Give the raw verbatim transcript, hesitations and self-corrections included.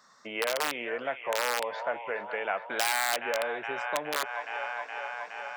Ir a vivir en la costa, al frente de la playa, a veces como